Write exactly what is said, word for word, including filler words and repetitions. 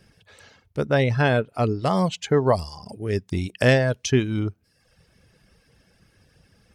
But they had a last hurrah with the Air two